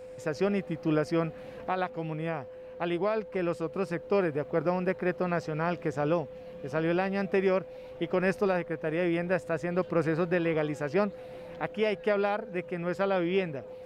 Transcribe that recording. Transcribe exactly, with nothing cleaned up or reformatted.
y titulación a la comunidad, al igual que los otros sectores, de acuerdo a un decreto nacional que salió, que salió el año anterior, y con esto la Secretaría de Vivienda está haciendo procesos de legalización. Aquí hay que hablar de que no es a la vivienda,